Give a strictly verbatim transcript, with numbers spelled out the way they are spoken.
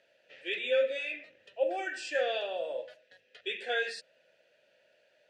Video Game Award Show. Because